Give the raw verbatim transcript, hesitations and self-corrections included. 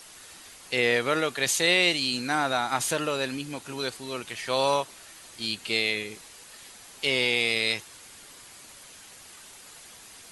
eh, verlo crecer y nada, hacerlo del mismo club de fútbol que yo y que... Eh,